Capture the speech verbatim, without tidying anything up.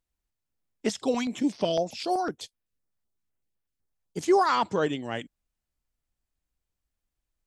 is going to fall short. If you are operating right